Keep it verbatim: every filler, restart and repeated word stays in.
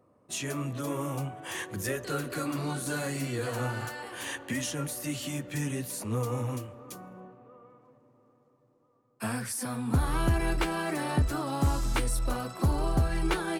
Чем дом, где только муза и я пишем стихи перед сном. Ах, Самара, городок беспокойная,